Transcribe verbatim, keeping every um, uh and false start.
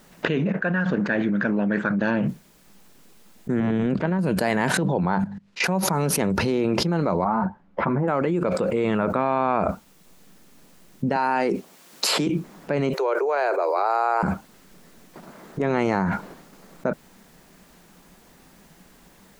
เพลงเนี้ยก็น่าสนใจอยู่เหมือนกันลองไปฟังได้อืมก็น่าสนใจนะคือผมอะชอบฟังเสียงเพลงที่มันแบบว่าทำให้เราได้อยู่กับตัวเองแล้วก็ได้คิดไปในตัวด้วยอะแบบว่ายังไงอะแบบ